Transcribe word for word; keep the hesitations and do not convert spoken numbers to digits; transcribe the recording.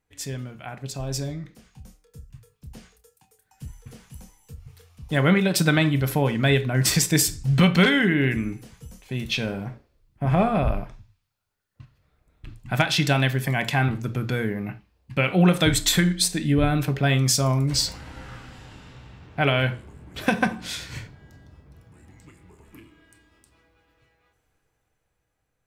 victim of advertising. Yeah, when we looked at the menu before, you may have noticed this baboon feature. Haha. I've actually done everything I can with the baboon. But all of those toots that you earn for playing songs... Hello.